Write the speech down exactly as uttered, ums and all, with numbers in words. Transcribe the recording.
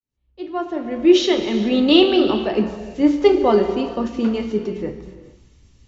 It was a revision and renaming of an existing policy for senior citizens.